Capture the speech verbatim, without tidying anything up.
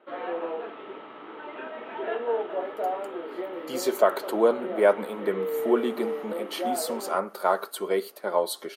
Diese Faktoren werden in dem vorliegenden Entschließungsantrag zu Recht herausgestellt.